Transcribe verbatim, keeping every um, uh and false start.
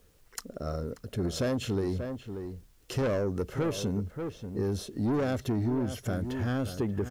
uh, to essentially, essentially kill the person, the person is you have to use fantastic